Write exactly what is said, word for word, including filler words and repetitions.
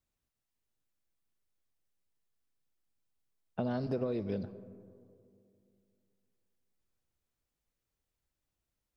انا عندي رايب هنا.